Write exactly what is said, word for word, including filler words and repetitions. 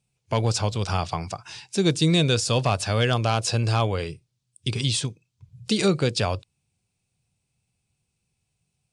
包括操作它的方法，这个精炼的手法才会让大家称它为一个艺术。第二个角度，